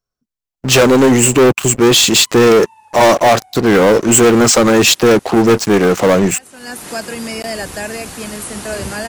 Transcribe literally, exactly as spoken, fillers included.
canını yüzde otuz beş işte arttırıyor. Üzerine sana işte kuvvet veriyor falan.